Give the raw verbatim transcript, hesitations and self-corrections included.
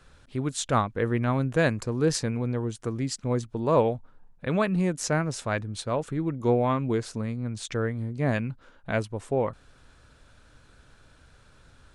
He would stop every now and then to listen when there was the least noise below, and when he had satisfied himself, he would go on whistling and stirring again, as before.